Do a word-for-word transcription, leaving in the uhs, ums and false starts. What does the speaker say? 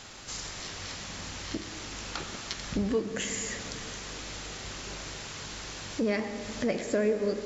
books ya like storybook